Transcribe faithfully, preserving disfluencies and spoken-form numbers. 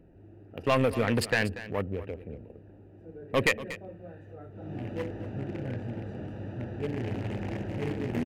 as long as you understand what we are talking about. Okay.